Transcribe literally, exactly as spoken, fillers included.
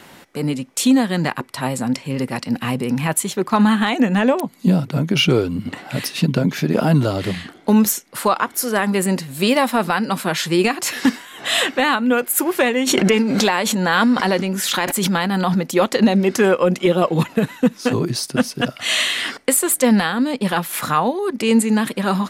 Benediktinerin der Abtei Sankt Hildegard in Aibingen. Herzlich willkommen, Herr Heinen. Hallo. Ja, danke schön. Herzlichen Dank für die Einladung. Um es vorab zu sagen, wir sind weder verwandt noch verschwägert. Wir haben nur zufällig den gleichen Namen. Allerdings schreibt sich meiner noch mit J in der Mitte und Ihrer ohne. So ist es, ja. Ist es der Name Ihrer Frau, den Sie nach Ihrer